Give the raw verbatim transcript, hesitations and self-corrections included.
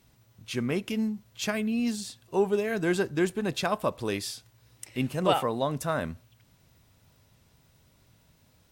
Jamaican Chinese over there? There's a there's been a chao fa place in Kendall well, for a long time.